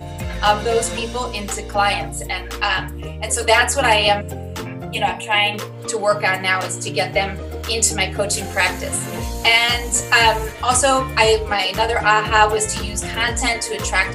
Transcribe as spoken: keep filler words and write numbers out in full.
of those people into clients. And um, and so that's what I am, you know, I'm trying to work on now, is to get them into my coaching practice. And um, also, I my another aha was to use content to attract